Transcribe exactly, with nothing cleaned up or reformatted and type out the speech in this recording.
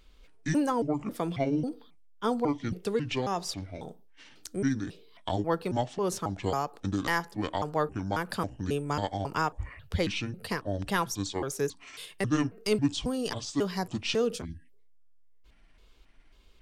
I'm not working from home. I'm working three jobs from home. Meaning, I'm working my full-time job, and then after I'm working my company, my um, outpatient um, counseling services, and then in between, I still have the children.